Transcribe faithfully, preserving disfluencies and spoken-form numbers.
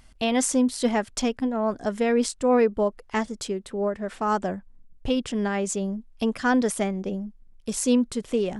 Anna seems to have taken on a very storybook attitude toward her father, patronizing and condescending, it seemed to Thea.